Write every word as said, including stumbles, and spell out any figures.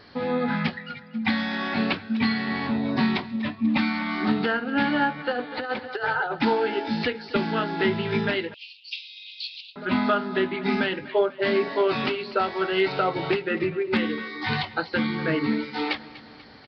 Da da da da da da. Boy, it's six oh one, baby, we made it. Having fun, baby, we made it. Chord A, chord B, solve with A, solve with B, baby, we made it. I said we made it.